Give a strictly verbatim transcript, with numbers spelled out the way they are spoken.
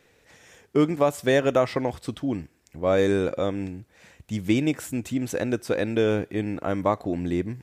Irgendwas wäre da schon noch zu tun, weil ähm, die wenigsten Teams Ende zu Ende in einem Vakuum leben